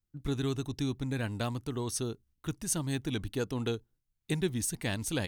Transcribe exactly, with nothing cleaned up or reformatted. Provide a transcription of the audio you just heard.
പ്രതിരോധ കുത്തിവയ്പ്പിന്റെ രണ്ടാമത്തെ ഡോസ് കൃത്യസമയത്ത് ലഭിക്കാത്തോണ്ട് എന്റെ വിസ ക്യാൻസൽ ആയി.